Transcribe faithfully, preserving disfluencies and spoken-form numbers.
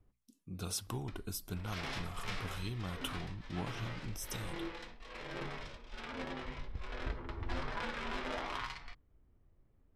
Das Boot ist benannt nach Bremerton, Washington State.